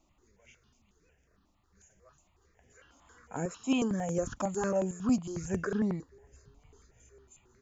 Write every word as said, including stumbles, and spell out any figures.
афина я сказала выйди из игры